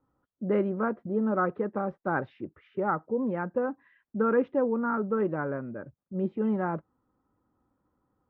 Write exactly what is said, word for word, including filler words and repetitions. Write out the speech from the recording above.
derivat din racheta Starship. Și acum, iată, dorește un al doilea lander. Misiunile